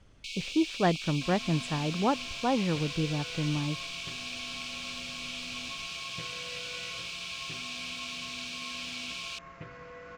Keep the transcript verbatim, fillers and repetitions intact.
If he fled from Breconside, what pleasure would be left in life?